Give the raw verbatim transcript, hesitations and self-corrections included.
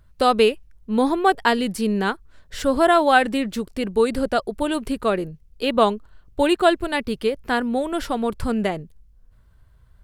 তবে, মহম্মদ আলী জিন্নাহ সোহরাওয়ার্দীর যুক্তির বৈধতা উপলব্ধি করেন এবং পরিকল্পনাটিকে তাঁর মৌন সমর্থন দেন।